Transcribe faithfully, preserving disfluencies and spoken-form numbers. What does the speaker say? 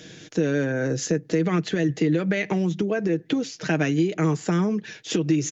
euh, cette éventualité-là, ben, on se doit de tous travailler ensemble sur des